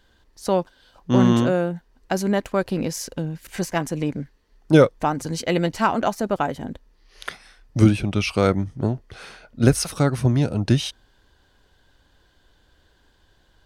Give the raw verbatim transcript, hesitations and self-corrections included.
So, und mhm. äh, also Networking ist äh, fürs ganze Leben ja. wahnsinnig elementar und auch sehr bereichernd. Würde ich unterschreiben. Ja. Letzte Frage von mir an dich.